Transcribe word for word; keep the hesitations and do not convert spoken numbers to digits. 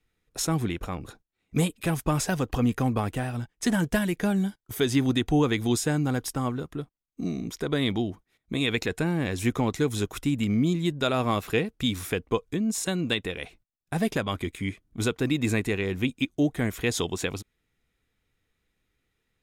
sans vous les prendre. Mais quand vous pensez à votre premier compte bancaire, tu sais, dans le temps à l'école, là, vous faisiez vos dépôts avec vos scènes dans la petite enveloppe. Là. Hum, c'était bien beau. Mais avec le temps, ce vieux compte-là vous a coûté des milliers de dollars en frais, puis vous ne faites pas une scène d'intérêt. Avec la Banque Q, vous obtenez des intérêts élevés et aucun frais sur vos services.